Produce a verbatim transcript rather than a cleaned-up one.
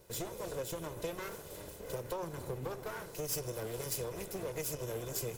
Con relación a un tema que a todos nos convoca, que es el de la violencia doméstica, que es el de la violencia de